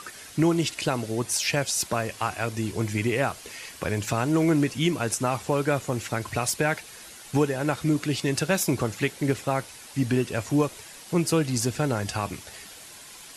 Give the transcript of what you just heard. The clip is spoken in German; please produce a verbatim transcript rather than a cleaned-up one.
Nur nicht Klamroths Chefs bei A R D und W D R. Bei den Verhandlungen mit ihm als Nachfolger von Frank Plasberg wurde er nach möglichen Interessenkonflikten gefragt, wie Bild erfuhr, und soll diese verneint haben.